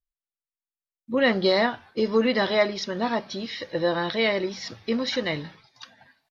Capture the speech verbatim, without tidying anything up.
Boulanger évolue d'un réalisme narratif vers un réalisme émotionnel.